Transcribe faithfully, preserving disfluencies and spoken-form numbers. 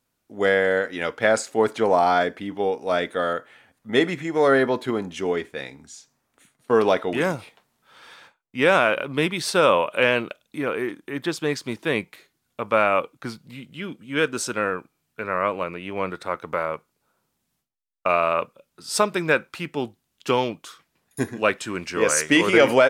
where, you know, past fourth of July, people like are, maybe people are able to enjoy things for like a week. Yeah, yeah, maybe so. And, you know, it, it just makes me think about, because you, you, you had this in our, in our outline that you wanted to talk about uh, something that people don't like to enjoy. Yeah, speaking they, of le-